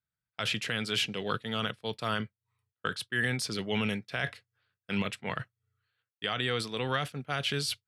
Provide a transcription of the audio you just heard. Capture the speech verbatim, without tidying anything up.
how she transitioned to working on it full-time, her experience as a woman in tech, and much more. The audio is a little rough in patches,